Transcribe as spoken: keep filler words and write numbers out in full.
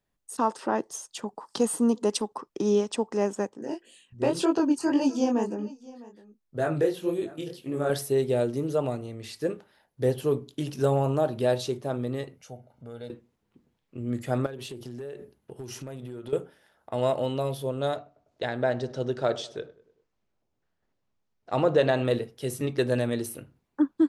Salt fries çok, kesinlikle çok iyi, çok lezzetli. Deniz Betro'da bir türlü yiyemedim. Ben Betro'yu ilk üniversiteye geldiğim zaman yemiştim. Betro ilk zamanlar gerçekten beni çok böyle mükemmel bir şekilde hoşuma gidiyordu. Ama ondan sonra yani bence tadı kaçtı. Ama denenmeli. Kesinlikle denemelisin.